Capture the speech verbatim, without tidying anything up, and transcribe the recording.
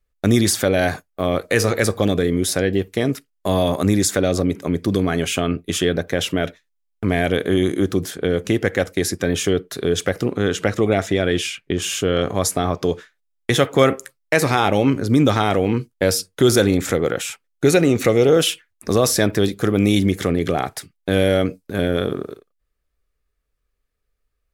A NIRIS fele, a, ez, a, ez a kanadai műszer egyébként, a, a NIRIS fele az, amit, amit tudományosan is érdekes, mert, mert ő, ő tud képeket készíteni, sőt spektru, spektrográfiára is, is használható. És akkor ez a három, ez mind a három, ez közeli infravörös. Közeli infravörös az azt jelenti, hogy kb. négy mikronig lát. Ö, ö,